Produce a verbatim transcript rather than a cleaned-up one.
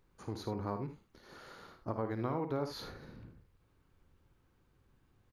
Funktion haben. Aber genau das